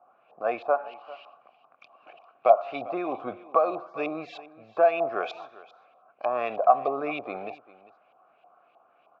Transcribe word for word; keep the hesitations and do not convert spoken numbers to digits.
later. But he deals with both these dangerous and unbelieving